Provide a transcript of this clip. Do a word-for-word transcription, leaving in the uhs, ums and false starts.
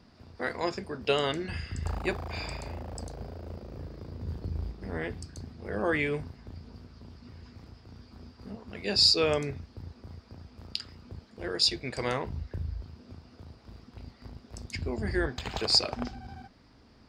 Alright, well I think we're done. Yep. Alright, where are you? Well, I guess, um... Laris, you can come out. Let's go over here and pick this up.